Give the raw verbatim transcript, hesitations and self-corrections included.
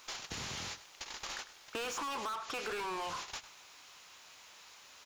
песни бабки Гренни.